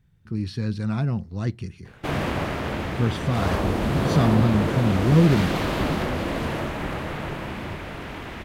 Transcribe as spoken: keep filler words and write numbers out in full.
He says, and I don't like it here. Verse five, Psalm one twenty, woe to me.